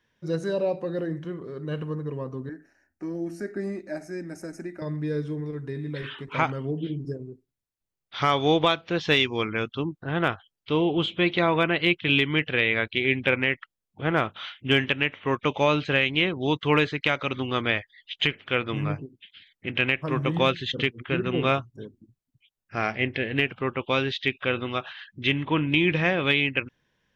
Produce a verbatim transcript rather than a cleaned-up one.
जैसे यार आप अगर इंटरव्यू नेट बंद करवा दोगे तो उससे कई ऐसे नेसेसरी काम भी है जो मतलब डेली लाइफ के हाँ, काम है वो भी रुक जाएंगे। हाँ, वो बात तो सही बोल रहे हो तुम, है ना। तो उसपे क्या होगा ना, एक लिमिट रहेगा कि इंटरनेट, है ना, जो इंटरनेट प्रोटोकॉल्स रहेंगे वो थोड़े से क्या कर दूंगा मैं, स्ट्रिक्ट कर दूंगा। लिमिट। इंटरनेट हाँ लिमिट प्रोटोकॉल्स कर स्ट्रिक्ट कर लिमिट बोल दूंगा। सकते हैं। हाँ, इंटरनेट प्रोटोकॉल स्ट्रिक्ट कर दूंगा। जिनको नीड है वही इंटरनेट